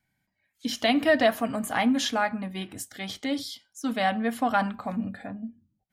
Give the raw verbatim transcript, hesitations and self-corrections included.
Ich denke, der von uns eingeschlagene Weg ist richtig, so werden wir vorankommen können.